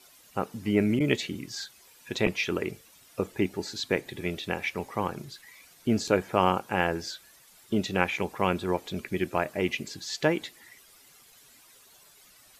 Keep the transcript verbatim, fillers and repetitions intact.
uh, the immunities, potentially, of people suspected of international crimes, insofar as international crimes are often committed by agents of state,